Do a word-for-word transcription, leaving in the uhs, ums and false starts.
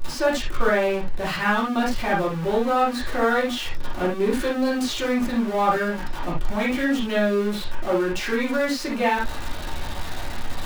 such prey, the hound must have a bulldog's courage, a Newfoundland's strength in water, a pointer's nose, a retriever's sagacity,